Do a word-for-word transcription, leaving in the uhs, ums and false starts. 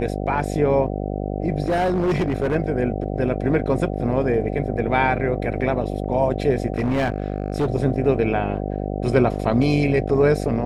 espacio, y pues ya es muy diferente del, del primer concepto, ¿no? De, de gente del barrio que arreglaba sus coches y tenía cierto sentido de la, pues de la familia y todo eso, ¿no?